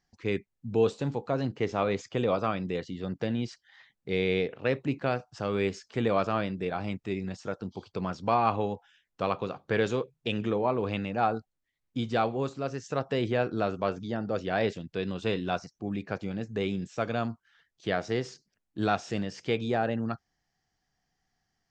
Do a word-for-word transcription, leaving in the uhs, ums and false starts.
que vos te enfocas en que sabes que le vas a vender. Si son tenis eh, réplicas, sabes que le vas a vender a gente de un estrato un poquito más bajo, toda la cosa. Pero eso engloba lo general y ya vos las estrategias las vas guiando hacia eso. Entonces, no sé, las publicaciones de Instagram que haces, las tienes que guiar en una